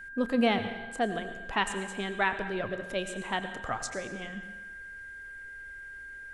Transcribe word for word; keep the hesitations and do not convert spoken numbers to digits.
Look again, said Link, passing his hand rapidly over the face and head of the prostrate man.